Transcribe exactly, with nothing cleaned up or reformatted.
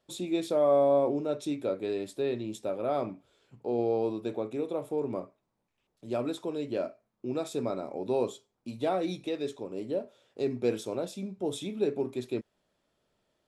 sigues a una chica que esté en Instagram o de cualquier otra forma y hables con ella una semana o dos y ya ahí quedes con ella, en persona es imposible porque es que